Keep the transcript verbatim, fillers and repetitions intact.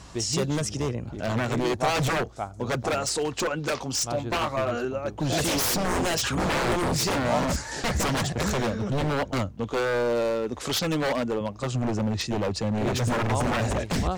باش هاد الناس كي دايرين انا غادي نتراجعوا وغادي نصوتوا عندكم ستومبار كل شيء الناس سامحش بخير نيميرو واحد دونك دونك فرشنا نيميرو واحد دابا ما نبقاوش نقولوا زعما داكشي ديال عاوتاني